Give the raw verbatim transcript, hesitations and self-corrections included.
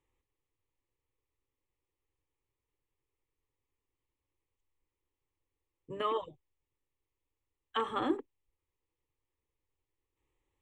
No, ajá.